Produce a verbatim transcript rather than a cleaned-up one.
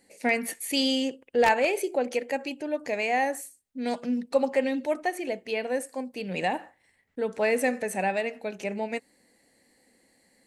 Friends, si la ves y cualquier capítulo que veas, no, como que no importa si le pierdes continuidad, lo puedes empezar a ver en cualquier momento.